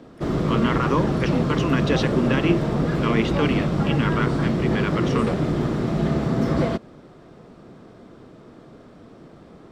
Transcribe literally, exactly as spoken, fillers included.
El narrador és un personatge secundari de la història i narra en primera persona.